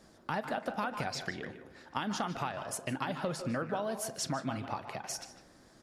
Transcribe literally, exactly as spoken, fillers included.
I've got the podcast for you. I'm Sean Pyles, and I host NerdWallet's Smart Money Podcast.